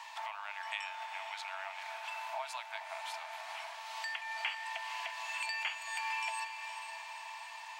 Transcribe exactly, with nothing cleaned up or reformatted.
going around your head, you know, whizzing around you. I always like that kind of stuff.